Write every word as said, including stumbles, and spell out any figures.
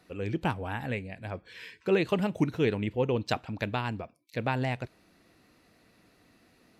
เลยหรือเปล่าวะอะไรเงี้ยนะครับก็เลยค่อนข้างคุ้นเคยตรงนี้เพราะว่าโดนจับทำกันบ้านแบบกันบ้านแรกก็